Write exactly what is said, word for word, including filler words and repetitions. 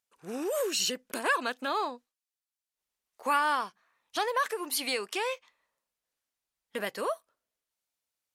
Ouh, j'ai peur maintenant. Quoi? J'en ai marre que vous me suiviez, ok? Le bateau?